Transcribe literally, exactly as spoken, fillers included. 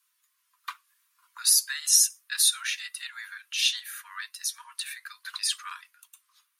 The space associated with a G for it is more difficult to describe.